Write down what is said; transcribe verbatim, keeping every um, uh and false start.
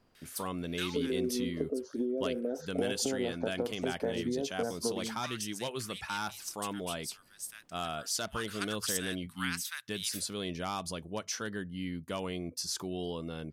from the Navy into like the ministry and then came back in the Navy as a chaplain. So like, how did you, what was the path from like uh, separating from the military and then you, you did some civilian jobs? Like what triggered you going to school and then